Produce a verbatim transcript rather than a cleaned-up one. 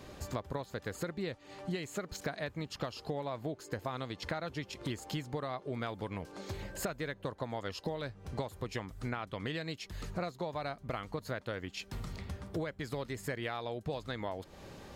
prosvete Srbije je i srpska etnička škola Vuk Stefanović Karadžić iz Kizbora u Melbourneu. Sa direktorkom ove škole, gospođom Nadom Miljanić, razgovara Branko Cvetojević. U epizodi serijala Upoznajmo Austriju.